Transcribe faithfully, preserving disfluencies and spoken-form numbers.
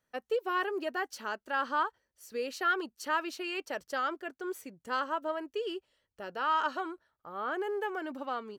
प्रतिवारं यदा छात्राः स्वेषाम् इच्छाविषये चर्चां कर्तुं सिद्धाः भवन्ति तदा अहम् आनन्दम् अनुभवामि।